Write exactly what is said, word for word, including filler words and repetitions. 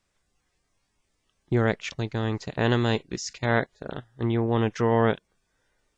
you're actually going to animate this character and you'll want to draw it